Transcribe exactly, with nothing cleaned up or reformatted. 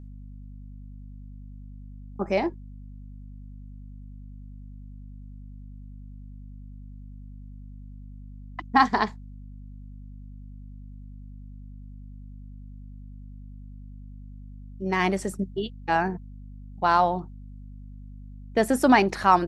Okay. Nein, das ist mega. Wow. Das ist so mein Traum.